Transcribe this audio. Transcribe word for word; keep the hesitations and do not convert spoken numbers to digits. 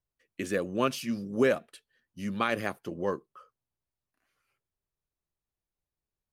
is that once you've wept, you might have to work.